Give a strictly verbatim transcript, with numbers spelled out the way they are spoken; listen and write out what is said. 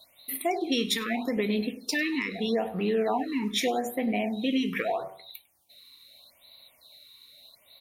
Then he joined the Benedictine Abbey of Beuron and chose the name Willibrord.